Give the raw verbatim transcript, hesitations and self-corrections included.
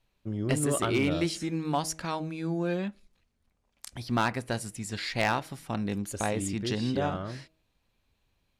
Mule es ist anders. Ähnlich wie ein Moskau Mule. Ich mag es, dass es diese Schärfe von dem das Spicy Ginger. Ja.